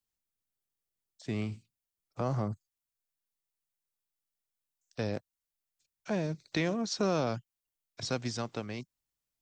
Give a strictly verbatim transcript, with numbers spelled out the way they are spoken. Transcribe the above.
Sim. Aham. É, é, tenho essa, essa visão também.